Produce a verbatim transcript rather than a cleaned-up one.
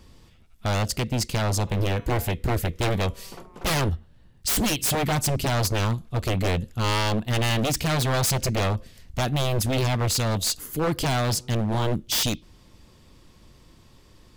Alright, let's get these cows up in here. Perfect, perfect. There we go. Bam! Sweet! So we got some cows now. Okay, good. Um, and then these cows are all set to go. That means we have ourselves four cows and one sheep.